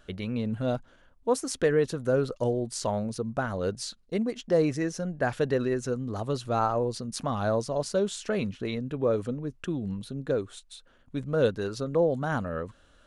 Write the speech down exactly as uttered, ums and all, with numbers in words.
Hiding in her was the spirit of those old songs and ballads, in which daisies and daffodillies and lovers' vows and smiles are so strangely interwoven with tombs and ghosts, with murders and all manner of